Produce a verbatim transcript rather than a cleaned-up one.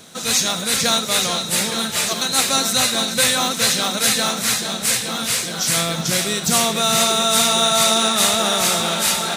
شهر کربلا آقا نفس زدن به یاد شهر کربلا شب که بیتابد